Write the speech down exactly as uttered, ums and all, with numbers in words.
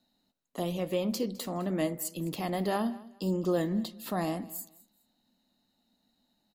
They have entered tournaments in Canada, England, France.